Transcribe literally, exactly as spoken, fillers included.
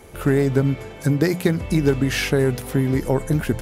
create them, and they can either be shared freely or encrypted.